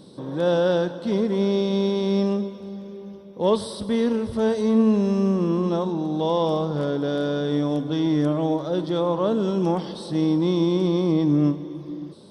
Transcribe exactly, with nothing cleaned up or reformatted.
ذاكرين واصبر فإن الله لا يضيع أجر المحسنين